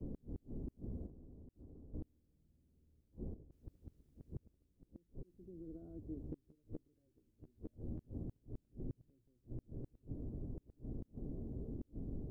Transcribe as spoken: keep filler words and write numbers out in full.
Es verdad que